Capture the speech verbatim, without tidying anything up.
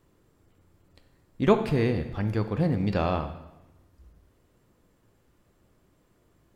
이렇게 반격을 해냅니다.